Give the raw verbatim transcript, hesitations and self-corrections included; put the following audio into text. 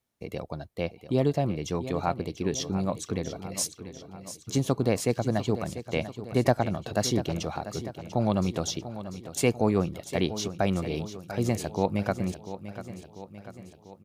で行って、リアルタイムで状況を把握できる仕組みを作れるわけです。迅速で正確な評価によって、データからの正しい現状把握、今後の見通し、成功要因であったり、失敗の原因、改善策を明確に